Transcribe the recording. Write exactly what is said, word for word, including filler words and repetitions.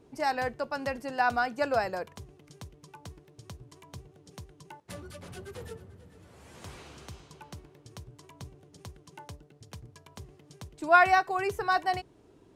Alert તો પંદર જિલ્લામાં યલો એલર્ટ. ચુવાડિયા કોળી સમાજના